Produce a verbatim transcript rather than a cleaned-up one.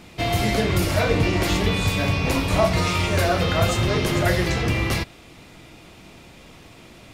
He's going to be heavy. He shoots and tough the shit out of the constantly. Target two.